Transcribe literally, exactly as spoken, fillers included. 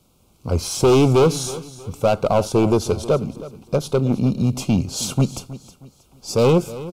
I save this. In fact, I'll save this as S W E E T, sweet. Save.